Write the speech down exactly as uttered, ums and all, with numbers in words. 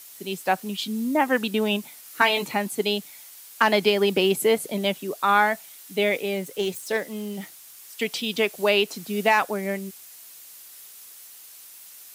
stuff, and you should never be doing high intensity on a daily basis. And if you are, there is a certain strategic way to do that where you're